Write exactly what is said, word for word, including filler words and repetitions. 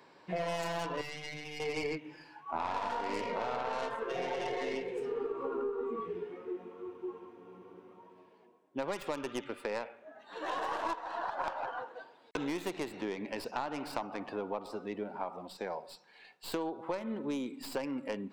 Happy, happy birthday to you. Now, which one did you prefer? The music is doing is adding something to the words that they don't have themselves. So when we sing in